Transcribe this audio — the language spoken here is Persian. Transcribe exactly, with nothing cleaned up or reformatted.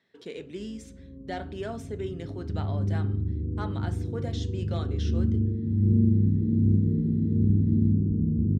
که ابلیس در قیاس بین خود و آدم هم از خودش بیگانه شد